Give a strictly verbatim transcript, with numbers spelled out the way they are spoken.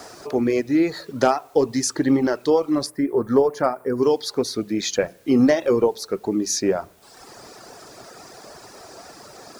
po medijih, da o diskriminatornosti odloča Evropsko sodišče in ne Evropska komisija.